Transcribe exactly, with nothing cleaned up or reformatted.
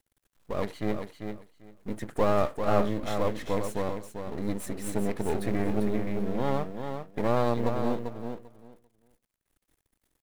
Bu akü bir tık daha acil işler çıkarsa yedi sekiz seneye kadar öteleyebilir gibi bilmiyorum ama bir anlamda bunu